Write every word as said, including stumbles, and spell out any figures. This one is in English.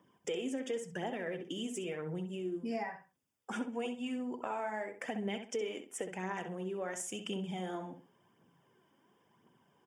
days are just better and easier when you yeah. when you are connected to God, when you are seeking Him